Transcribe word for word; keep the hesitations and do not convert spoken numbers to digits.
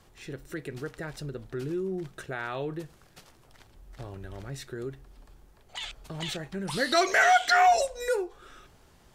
Should have freaking ripped out some of the blue, Cloud. Oh no, am I screwed? Oh, I'm sorry. No, no. Marigold, Marigold! No!